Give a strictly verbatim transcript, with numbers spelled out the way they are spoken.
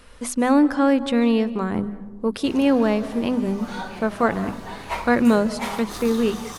This melancholy journey of mine will keep me away from England for a fortnight, or at most for three weeks.